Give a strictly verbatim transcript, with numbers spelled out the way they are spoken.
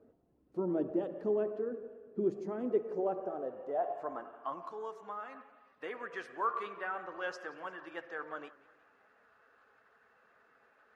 From a debt collector who was trying to collect on a debt from an uncle of mine. They were just working down the list and wanted to get their money.